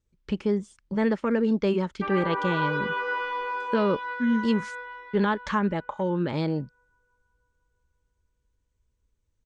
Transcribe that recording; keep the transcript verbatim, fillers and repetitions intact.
because then the following day you have to do it again. So mm. if you not come back home and